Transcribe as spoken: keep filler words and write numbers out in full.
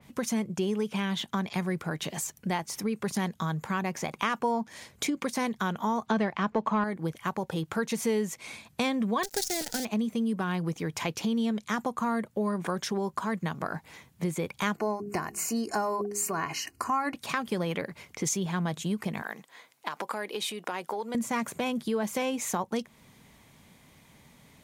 three percent daily cash on every purchase. That's three percent on products at Apple, two percent on all other Apple Card with Apple Pay purchases, and one percent on anything you buy with your titanium Apple Card or virtual card number. Visit apple.co slash card calculator to see how much you can earn. Apple Card issued by Goldman Sachs Bank U S A, Salt Lake.